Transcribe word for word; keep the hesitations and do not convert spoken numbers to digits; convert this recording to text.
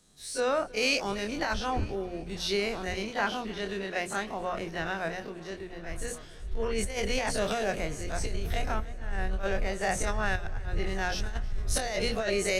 Ça, et on a mis de l'argent au budget, on avait mis de l'argent au budget deux mille vingt-cinq, on va évidemment remettre au budget deux mille vingt-six pour les aider à se relocaliser. Parce qu'il y a des frais quand même à une relocalisation, à un déménagement. Ça, la Ville va les aider.